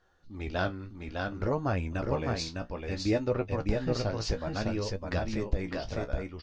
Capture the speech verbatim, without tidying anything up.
Milán, Milán, Roma y Nápoles, Roma y Nápoles enviando reportajes al semanario Gaceta Ilustrada.